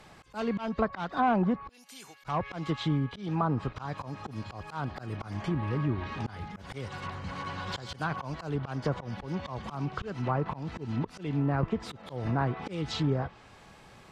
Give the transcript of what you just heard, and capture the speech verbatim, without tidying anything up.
ตาลิบันประกาศอ้างยึดพื้นที่หุบเขาปัญจชีที่มั่นสุดท้ายของกลุ่มต่อต้านตาลิบันที่เหลืออยู่ในประเทศชัยชนะของตาลิบันจะส่งผลต่อความเคลื่อนไหวของกลุ่มมุสลิมแนวคิดสุดโต่งในเอเชีย